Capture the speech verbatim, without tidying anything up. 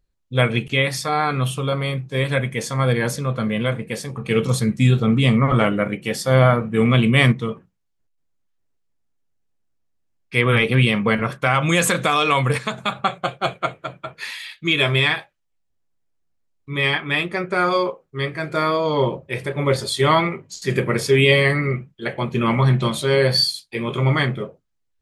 La riqueza no solamente es la riqueza material, sino también la riqueza en cualquier otro sentido también, ¿no? La, la riqueza de un alimento. Qué, bu- qué bien, bueno, está muy acertado el hombre. Mira, me ha, me ha, me ha encantado, me ha encantado esta conversación. Si te parece bien, la continuamos entonces en otro momento.